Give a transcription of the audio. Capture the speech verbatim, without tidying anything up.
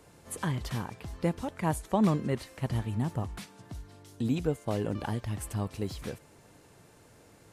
Alltag, der Podcast von und mit Katharina Bock. Liebevoll und alltagstauglich wirft